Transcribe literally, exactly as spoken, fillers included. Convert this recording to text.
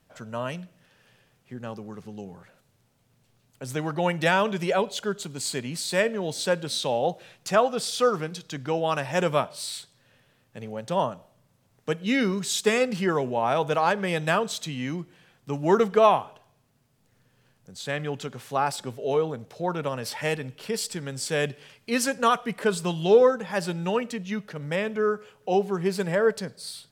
Chapter nine, hear now the word of the Lord. As they were going down to the outskirts of the city, Samuel said to Saul, "Tell the servant to go on ahead of us." And he went on. "But you stand here a while, that I may announce to you the word of God." And Samuel took a flask of oil and poured it on his head and kissed him and said, "Is it not because the Lord has anointed you commander over his inheritance?